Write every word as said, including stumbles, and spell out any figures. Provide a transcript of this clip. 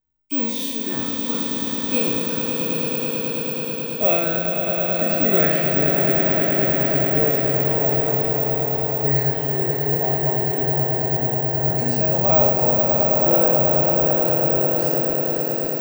电视啊，或者是电影啊。呃，最近一段时间来看，我喜欢看电视剧、网网剧啊。然后之前的话，我追了蛮长时间的是游戏，